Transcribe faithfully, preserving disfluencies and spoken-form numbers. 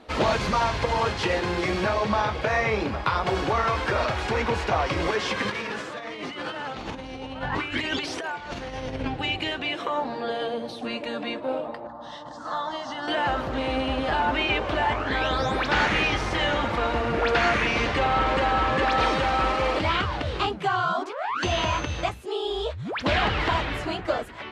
What's my fortune? You know my fame. I'm a World Cup twinkle star. You wish you could be the same. We could be starving, we could be homeless, we could be broke. As long as you love me, I'll be a platinum, I'll be a silver, I'll be a gold, gold, gold, gold. Black and gold, yeah, that's me. World Cup twinkles.